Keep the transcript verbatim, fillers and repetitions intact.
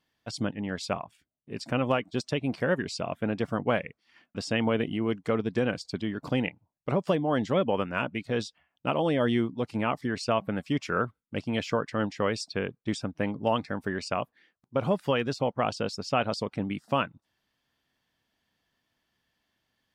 investment in yourself. It's kind of like just taking care of yourself in a different way, the same way that you would go to the dentist to do your cleaning, but hopefully more enjoyable than that, because not only are you looking out for yourself in the future, making a short-term choice to do something long-term for yourself, but hopefully this whole process, the side hustle, can be fun.